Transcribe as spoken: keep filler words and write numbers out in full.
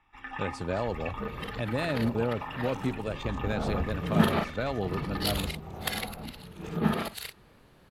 that's available. And then there are more people that can potentially identify what's available, but none